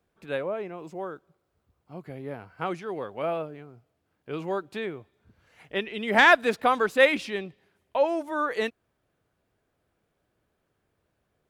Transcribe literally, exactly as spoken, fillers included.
today? Well, you know, it was work. Okay, yeah. How was your work? Well, you know, it was work too. And and you have this conversation over and